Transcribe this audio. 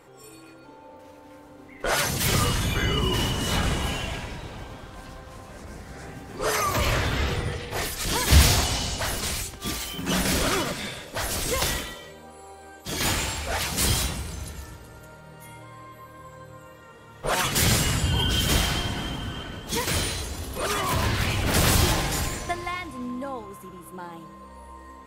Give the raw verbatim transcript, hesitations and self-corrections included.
The land knows it is mine.